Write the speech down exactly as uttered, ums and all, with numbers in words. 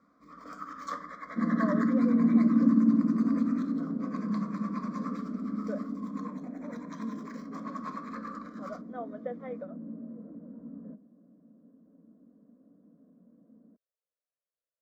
我这边就是上去。对。好的，那我们再猜一个。